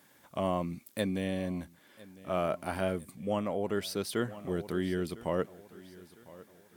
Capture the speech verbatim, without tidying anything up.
Um, and then uh, I have one older sister. We're three years apart.